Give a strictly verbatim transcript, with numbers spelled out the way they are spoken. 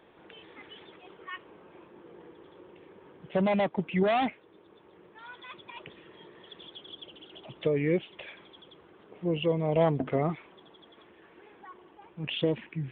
Co mama kupiła? To jest włożona ramka. Warszawski